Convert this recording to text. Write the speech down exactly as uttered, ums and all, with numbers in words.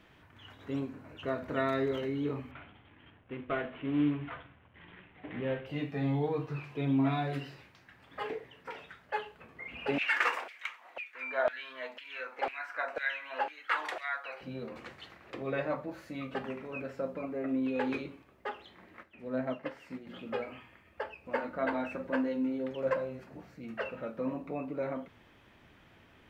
Tem catraio aí, ó. Tem patinho. E aqui tem outro, tem mais. Tem, tem galinha aqui, ó. Tem umas catrainhas ali, tem um pato aqui, ó. Vou levar pro sítio depois dessa pandemia aí. Vou levar pro sítio, tá? Quando acabar essa pandemia eu vou levar eles pro sítio. Já estão no ponto de levar.